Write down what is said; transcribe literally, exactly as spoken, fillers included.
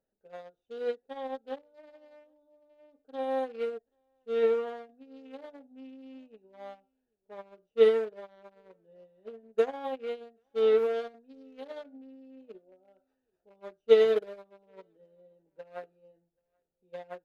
Kaszyta do kraje, żyła mija miła, pod zielonym gajem, żyła mija miła, pod zielonym gajem. Ja